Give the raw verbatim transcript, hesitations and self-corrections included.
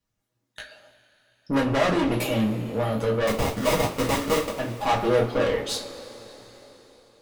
Lombardi became one of the most and popular players.